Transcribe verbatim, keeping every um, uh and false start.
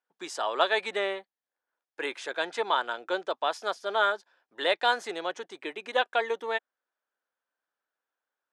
पिसावला काय कितें? प्रेक्षकांचें मानांकन तपासनासतनाच ब्लॅकान सिनेमाच्यो तिकेटी कित्याक काडल्यो तुवें?